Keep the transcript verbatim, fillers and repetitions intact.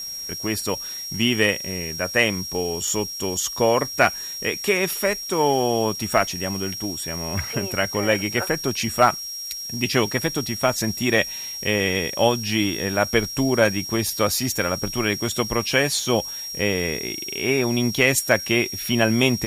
per questo vive eh, da tempo sotto scorta. Eh, che effetto ti fa, ci diamo del tu, siamo sì, tra colleghi, certo. Che effetto ci fa, dicevo, che effetto ti fa sentire eh, oggi eh, l'apertura di questo, assistere all'apertura di questo processo eh, e un'inchiesta che finalmente